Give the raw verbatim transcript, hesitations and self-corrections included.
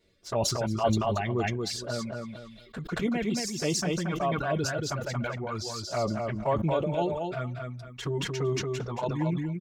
sources in multiple languages. Um, um, could, could you maybe say something about that? Is that something that was um, important at all um, to, to, to, to the volume?